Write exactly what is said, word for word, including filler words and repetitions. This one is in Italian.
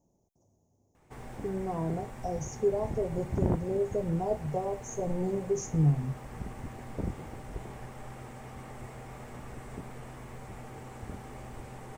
Il nome è ispirato al detto inglese Mad Dogs and Englishman.